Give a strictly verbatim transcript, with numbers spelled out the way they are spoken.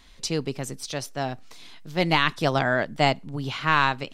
too, because it's just the vernacular that we have